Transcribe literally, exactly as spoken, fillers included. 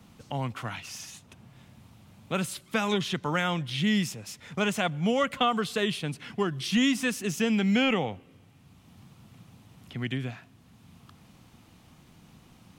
on Christ. Let us fellowship around Jesus. Let us have more conversations where Jesus is in the middle. Can we do that?